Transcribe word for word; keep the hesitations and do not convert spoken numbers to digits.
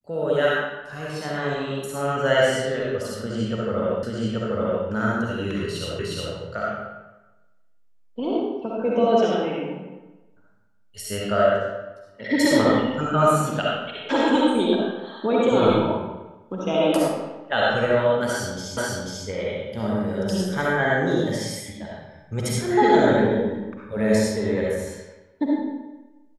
校や会社内に存在するお食事処、食事処、何というでしょうでしょうか。え食堂じゃないの？正解。ちょっと待って、簡単すぎた。簡単すぎた。もう一問もしあれば。じゃあ、これをなしにしなしにして、今日のちょっと簡単に出しすぎた。めっちゃ簡単なのに、俺は知ってるやつ。